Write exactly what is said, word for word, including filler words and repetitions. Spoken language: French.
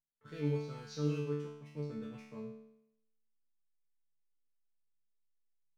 Après, moi, c'est un- si on a une voiture, franchement, ça me dérange pas, hein.